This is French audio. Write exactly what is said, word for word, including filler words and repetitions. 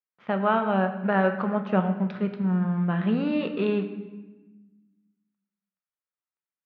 Savoir, heu, bah, comment tu as rencontré ton mari et